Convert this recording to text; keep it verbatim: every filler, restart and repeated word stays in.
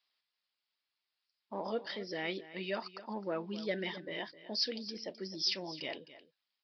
En représailles, York envoie William Herbert consolider sa position en Galles.